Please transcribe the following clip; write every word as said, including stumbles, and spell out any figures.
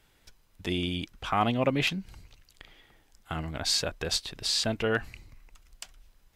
the panning automation. And I'm going to set this to the center.